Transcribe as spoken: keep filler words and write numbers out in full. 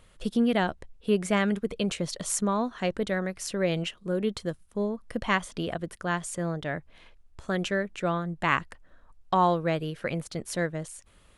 Picking it up, he examined with interest a small hypodermic syringe loaded to the full capacity of its glass cylinder, plunger drawn back, all ready for instant service.